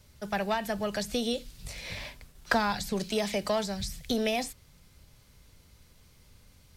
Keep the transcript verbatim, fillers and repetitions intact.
per WhatsApp o el que sigui, que sortir a fer coses, i més